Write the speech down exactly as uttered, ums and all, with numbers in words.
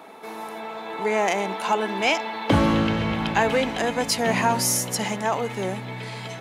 Rhea and Colin met. I went over to her house to hang out with her,